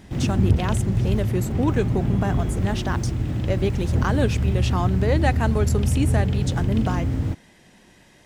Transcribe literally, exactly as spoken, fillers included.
Schon die ersten Pläne fürs Rudelgucken bei uns in der Stadt. Wer wirklich alle Spiele schauen will, der kann wohl zum Seaside Beach an den Balden.